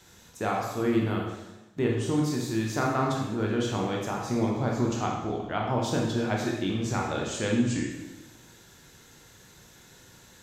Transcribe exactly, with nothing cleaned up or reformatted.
这样，所以呢，脸书其实相当程度的就成为假新闻快速传播，然后甚至还是影响了选举。